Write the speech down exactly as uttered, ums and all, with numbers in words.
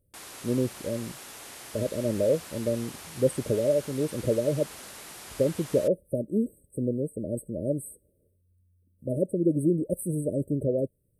nämlich ähm, da hat einer einen Lauf und dann lässt du Kawhi auf den los und Kawhi hat Doncic ja auch, fand ich zumindest im eins gegen eins, man hat schon wieder gesehen, wie ätzend es eigentlich gegen Kawhi